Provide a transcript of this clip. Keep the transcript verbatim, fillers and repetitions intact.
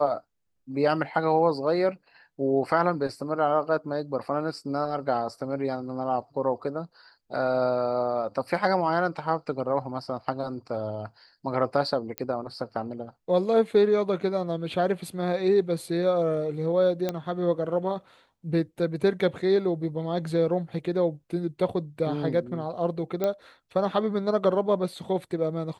بيعمل حاجة وهو صغير وفعلا بيستمر عليها لغاية ما يكبر. فأنا نفسي إن أنا أرجع أستمر، يعني إن أنا ألعب كورة وكده. آه طب في حاجة معينة أنت حابب تجربها مثلا، حاجة أنت ما جربتهاش قبل كده أو نفسك تعملها؟ والله في رياضة كده أنا مش عارف اسمها إيه، بس هي الهواية دي أنا حابب أجربها. بت... بتركب خيل وبيبقى معاك زي رمح كده وبتاخد حاجات من مم. على الأرض وكده. فأنا حابب إن أنا أجربها، بس خفت بأمانة.